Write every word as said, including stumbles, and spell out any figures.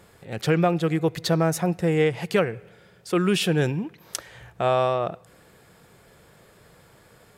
절망적이고 비참한 상태의 해결, 솔루션은 어,